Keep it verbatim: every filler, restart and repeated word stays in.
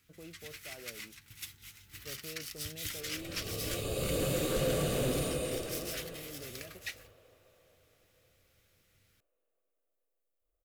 कोई पोस्ट आ जाएगी, जैसे तुमने कोई मेल दे दिया तो